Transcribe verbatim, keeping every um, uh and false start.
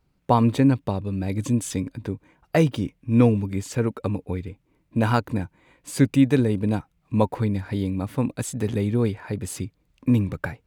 ꯄꯥꯝꯖꯅ ꯄꯥꯕ ꯃꯦꯒꯥꯖꯤꯟꯁꯤꯡ ꯑꯗꯨ ꯑꯩꯒꯤ ꯅꯣꯡꯃꯒꯤ ꯁꯔꯨꯛ ꯑꯃ ꯑꯣꯏꯔꯦ꯫ ꯅꯍꯥꯛꯅ ꯁꯨꯇꯤꯗ ꯂꯩꯕꯅ ꯃꯈꯣꯏꯅ ꯍꯌꯦꯡ ꯃꯐꯝ ꯑꯁꯤꯗ ꯂꯩꯔꯣꯏ ꯍꯥꯏꯕꯁꯤ ꯅꯤꯡꯕ ꯀꯥꯏ꯫